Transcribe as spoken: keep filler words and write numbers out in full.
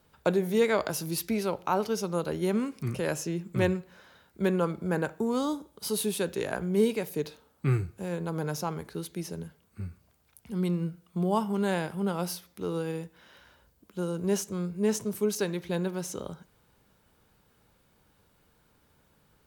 Og det virker jo, altså vi spiser jo aldrig sådan noget derhjemme, mm. kan jeg sige. Men, mm. men når man er ude, så synes jeg, det er mega fedt, mm. øh, når man er sammen med kødspiserne. Mm. Min mor, hun er, hun er også blevet, øh, blevet næsten, næsten fuldstændig plantebaseret.